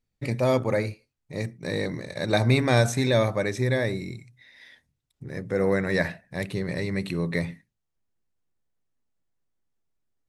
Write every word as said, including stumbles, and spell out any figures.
que estaba por ahí. Es- eh, las mismas sílabas pareciera y... eh, pero bueno, ya, aquí, me- ahí me equivoqué.